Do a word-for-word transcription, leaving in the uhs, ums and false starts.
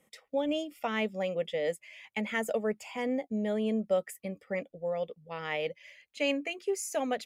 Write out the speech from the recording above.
twenty-five languages and has over ten million books in print worldwide. Jane, thank you so much